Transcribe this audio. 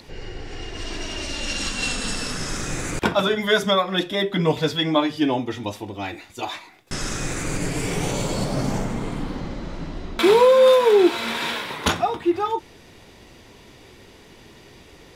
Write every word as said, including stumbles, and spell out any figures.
Also irgendwie ist mir noch nicht gelb genug, deswegen mache ich hier noch ein bisschen was von rein. So. Uh, okidoki.